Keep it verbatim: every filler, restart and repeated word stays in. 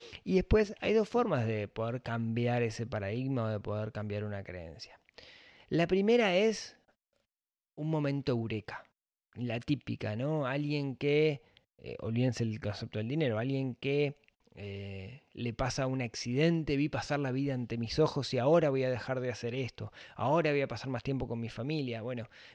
Y después hay dos formas de poder cambiar ese paradigma o de poder cambiar una creencia. La primera es un momento eureka, la típica, ¿no? Alguien que, eh, olvídense el concepto del dinero, alguien que eh, le pasa un accidente, vi pasar la vida ante mis ojos y ahora voy a dejar de hacer esto, ahora voy a pasar más tiempo con mi familia. Bueno,